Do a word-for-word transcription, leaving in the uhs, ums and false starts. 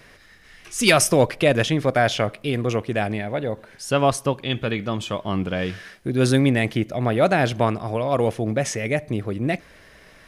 Sziasztok, kedves infotársak! Én Bozsoki Dániel vagyok. Szevasztok, én pedig Damsa Andrej. Üdvözlünk mindenkit a mai adásban, ahol arról fogunk beszélgetni, hogy ne...